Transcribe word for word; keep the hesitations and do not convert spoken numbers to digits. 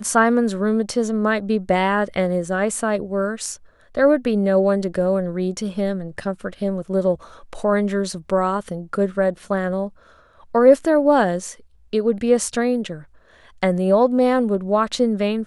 Simon's rheumatism might be bad and his eyesight worse. There would be no one to go and read to him and comfort him with little porringers of broth and good red flannel. Or if there was, it would be a stranger, and the old man would watch in vain